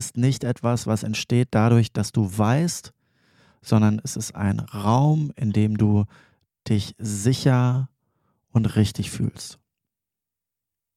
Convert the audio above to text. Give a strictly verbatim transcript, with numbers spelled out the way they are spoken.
ist nicht etwas, was entsteht dadurch, dass du weißt, sondern es ist ein Raum, in dem du dich sicher und richtig fühlst.